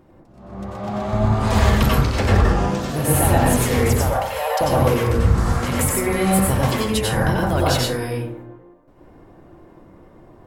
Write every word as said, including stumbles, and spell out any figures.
The seven Series W. Experience the future of luxury.